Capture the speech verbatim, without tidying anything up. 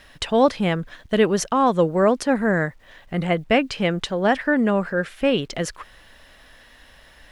told him that it was all the world to her, and had begged him to let her know her fate as